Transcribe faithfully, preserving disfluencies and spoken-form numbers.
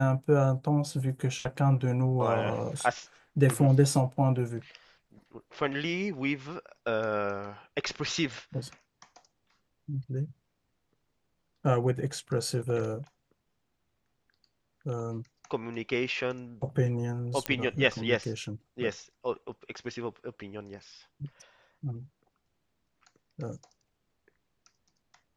un peu intense vu que chacun de nous Ouais. euh, s- As- Mhm. défendait son point de vue. Friendly with uh, expressive. Vas-y. Uh, with expressive uh, um, Communication. opinions Opinion. without the Yes, yes, communication. Right. yes. O- op- expressive op- opinion. Yes. Mm. Uh,